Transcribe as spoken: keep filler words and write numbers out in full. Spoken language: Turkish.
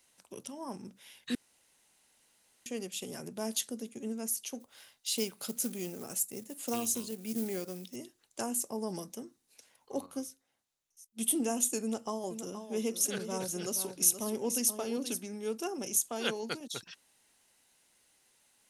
Tamam mı? Şöyle bir şey geldi. Belçika'daki üniversite çok şey katı bir üniversiteydi. Hı hı. Fransızca bilmiyorum diye ders alamadım. O A! kız bütün derslerini aldı ve aldı hepsini ve verdi. hepsini Nasıl verdi. İspanyol, Nasıl o da İspanyol, o da İspanyolca İspanyol bilmiyordu ama İspanyol olduğu için